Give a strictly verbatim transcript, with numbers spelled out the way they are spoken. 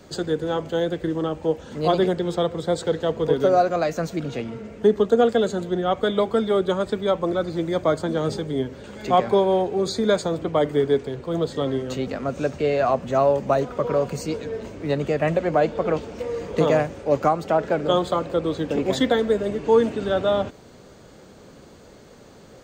से देते हैं। आप चाहें तकरीबन आपको आधे घंटे में सारा प्रोसेस करके आपको दे देंगे। पुर्तगाल का लाइसेंस भी नहीं चाहिए? नहीं, पुर्तगाल का लाइसेंस भी नहीं, आपका लोकल जो जहाँ से भी आप बांग्लादेश, इंडिया, पाकिस्तान जहाँ से भी हैं, आपको उसी लाइसेंस पे बाइक दे देते हैं, कोई मसला नहीं है। ठीक है, मतलब कि आप जाओ, बाइक पकड़ो किसी, यानी कि रेंट पे बाइक पकड़ो, ठीक है, और काम स्टार्ट कर दो, काम स्टार्ट कर दो उसी टाइम, उसी टाइम दे देंगे, कोई इनकी ज़्यादा